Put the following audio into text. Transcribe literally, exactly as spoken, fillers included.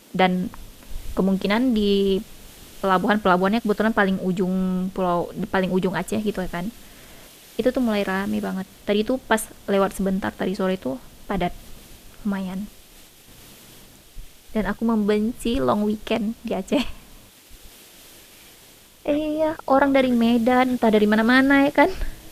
dan kemungkinan di pelabuhan-pelabuhannya kebetulan paling ujung pulau, paling ujung Aceh gitu kan, itu tuh mulai rame banget. Tadi tuh pas lewat sebentar tadi sore tuh padat lumayan. Dan aku membenci long weekend di Aceh. Eh iya, orang dari Medan, entah dari mana-mana ya kan,